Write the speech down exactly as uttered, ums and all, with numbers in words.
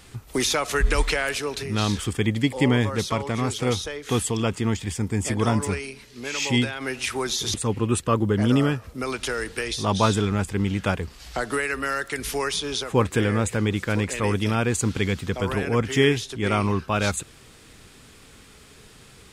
N-am suferit victime de partea noastră, toți soldații noștri sunt în siguranță și s-au produs pagube minime la bazele noastre militare. Forțele noastre americane extraordinare sunt pregătite pentru orice. Iranul pare a